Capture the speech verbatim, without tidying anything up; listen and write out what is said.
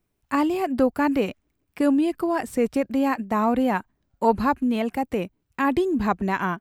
ᱟᱞᱮᱭᱟᱜ ᱫᱳᱠᱟᱱ ᱨᱮ ᱠᱟᱹᱢᱤᱭᱟᱹ ᱠᱚᱣᱟᱜ ᱥᱮᱪᱮᱫ ᱨᱮᱭᱟᱜ ᱫᱟᱣ ᱨᱮᱭᱟᱜ ᱚᱵᱷᱟᱵᱽ ᱧᱮᱞ ᱠᱟᱛᱮ ᱟᱹᱰᱤᱧ ᱵᱷᱟᱵᱽᱱᱟᱜᱼᱟ ᱾